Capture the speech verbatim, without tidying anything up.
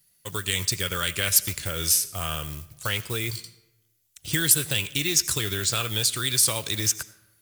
We're getting together, I guess, because, um, frankly, here's the thing. It is clear. There's not a mystery to solve. It is